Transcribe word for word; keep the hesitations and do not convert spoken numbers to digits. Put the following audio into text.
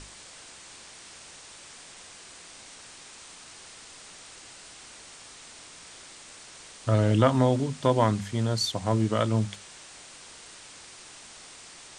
آه لا، موجود طبعا. في ناس صحابي بقالهم